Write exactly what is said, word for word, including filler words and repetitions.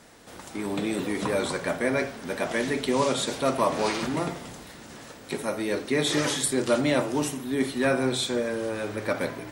Ιουνίου δύο χιλιάδες δεκαπέντε και ώρα στις επτά το απόγευμα και θα διαρκέσει έως τις τριάντα μία Αυγούστου του δύο χιλιάδες δεκαπέντε.